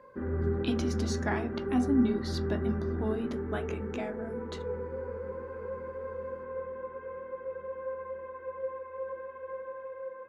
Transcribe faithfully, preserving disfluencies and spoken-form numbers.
It is described as a noose but employed like a garrote.